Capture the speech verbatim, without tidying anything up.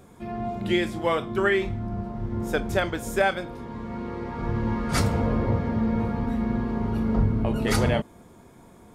Gears World three, September seventh. Okay, whatever.